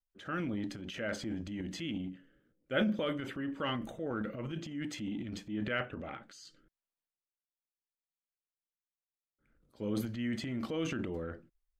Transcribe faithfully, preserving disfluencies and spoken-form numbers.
return lead to the chassis of the D U T, then plug the three-prong cord of the D U T into the adapter box. Close the D U T enclosure door,